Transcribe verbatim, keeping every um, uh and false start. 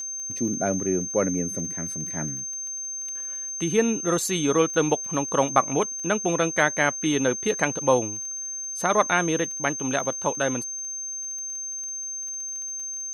ជូនដើមរឿងព័ត៌មានសំខាន់សំខាន់ទីហ៊ានរុស្ស៊ីរុលទៅមុខក្នុងក្រុងបាក់មុតនិងពង្រឹងការការពារនៅភាគខាងត្បូងសហរដ្ឋអាមេរិកបាញ់ទម្លាក់វត្ថុដែលមិន